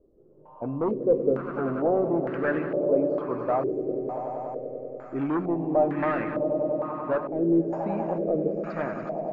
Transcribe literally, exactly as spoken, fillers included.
and make us a worthy dwelling place for thou. Illumine my mind, that I may see and understand